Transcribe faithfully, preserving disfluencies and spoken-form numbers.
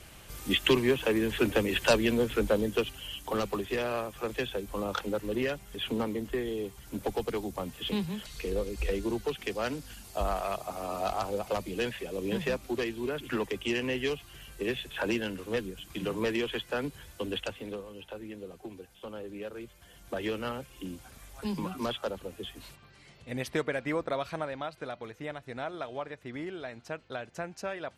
disturbios, ha habido enfrentamientos, está habiendo enfrentamientos con la policía francesa y con la gendarmería. Es un ambiente un poco preocupante, ¿sí? Uh-huh. que, que hay grupos que van a, a, a la violencia, a la violencia uh-huh. pura y dura. Lo que quieren ellos es salir en los medios, y los medios están donde está haciendo, donde está viviendo la cumbre, zona de Biarritz, Bayona y uh-huh. más para franceses. En este operativo trabajan además de la Policía Nacional, la Guardia Civil, la, Enchar- la Ertzaintza y la